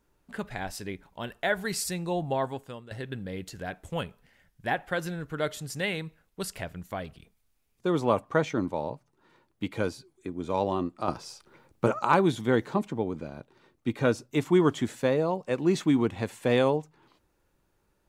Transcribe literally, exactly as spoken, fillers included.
capacity on every single Marvel film that had been made to that point. That president of production's name was Kevin Feige. There was a lot of pressure involved because it was all on us. But I was very comfortable with that because if we were to fail, at least we would have failed